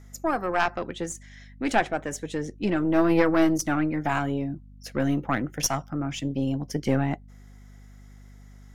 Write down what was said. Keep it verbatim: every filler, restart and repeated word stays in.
It's more of a wrap up, which is, we talked about this, which is, you know, knowing your wins, knowing your value. It's really important for self-promotion, being able to do it.